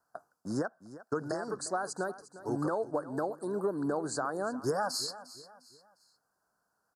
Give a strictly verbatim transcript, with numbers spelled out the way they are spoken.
Yep, yep. Good Mavericks game. last night. No, what? No Ingram, no Zion. Yes.